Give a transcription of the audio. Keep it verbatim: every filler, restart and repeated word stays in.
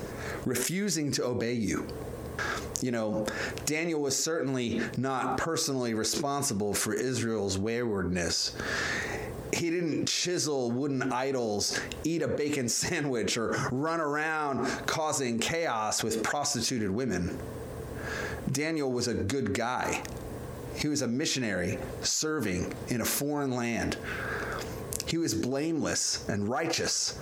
refusing to obey you. You know, Daniel was certainly not personally responsible for Israel's waywardness. He didn't chisel wooden idols, eat a bacon sandwich, or run around causing chaos with prostituted women. Daniel was a good guy. He was a missionary serving in a foreign land. He was blameless and righteous,